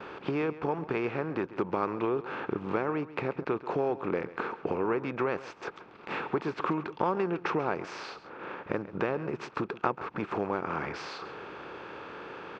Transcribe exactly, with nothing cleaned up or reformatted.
Here Pompey handed the bundle a very capital cork leg, already dressed, which is screwed on in a trice, and then it stood up before my eyes.